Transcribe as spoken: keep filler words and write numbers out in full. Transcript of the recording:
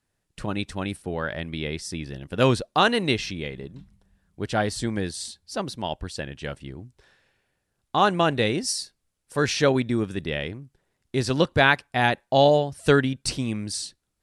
twenty twenty-four N B A season. And for those uninitiated, which I assume is some small percentage of you, on Mondays, first show we do of the day is a look back at all thirty teams